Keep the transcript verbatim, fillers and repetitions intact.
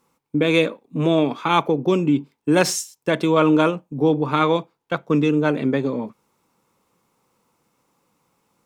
mbege mo haako gondi les tatiwal ngal gobu haako takkodirgal e mbege o